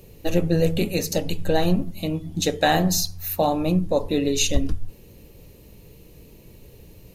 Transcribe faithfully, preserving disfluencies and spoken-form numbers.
Vulnerability is the decline in Japan's farming population.